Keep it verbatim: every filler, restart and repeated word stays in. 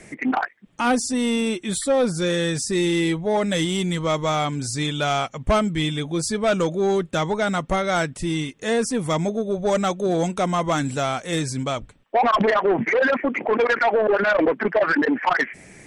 Asisoze sibone yini baba Mzila phambili kusiba lokudabukana phakathi esivama ukukubona kuwonke amabandla eZimbabwe? Ongabuya kuvele futhi khona lokho akubona ngo two thousand five